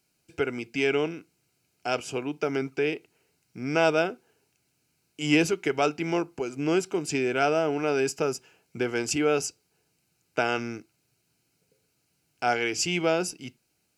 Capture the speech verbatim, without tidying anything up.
permitieron absolutamente nada, y eso que Baltimore pues no es considerada una de estas defensivas tan agresivas y